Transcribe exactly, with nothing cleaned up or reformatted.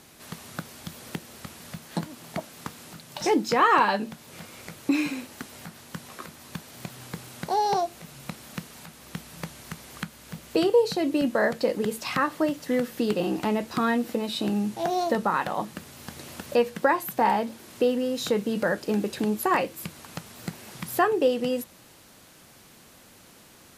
Good job. Baby should be burped at least halfway through feeding and upon finishing the bottle. If breastfed, baby should be burped in between sides. Some babies